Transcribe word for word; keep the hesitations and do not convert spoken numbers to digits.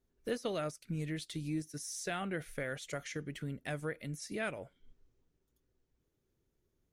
This allows commuters to use the sounder fare structure between Everett and Seattle.